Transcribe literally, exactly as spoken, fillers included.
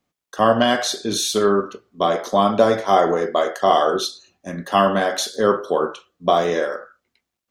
Carmacks is served by Klondike Highway by cars and Carmacks Airport by air.